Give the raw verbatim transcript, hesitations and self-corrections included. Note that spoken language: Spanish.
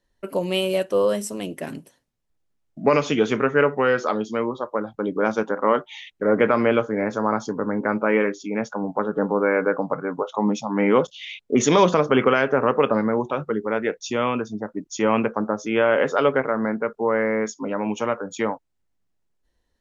comedia, todo eso me encanta. Bueno, sí, yo sí prefiero, pues, a mí sí me gusta, pues, las películas de terror. Creo que también los fines de semana siempre me encanta ir al cine, es como un pasatiempo de, de compartir, pues, con mis amigos. Y sí me gustan las películas de terror, pero también me gustan las películas de acción, de ciencia ficción, de fantasía. Es algo que realmente, pues, me llama mucho la atención.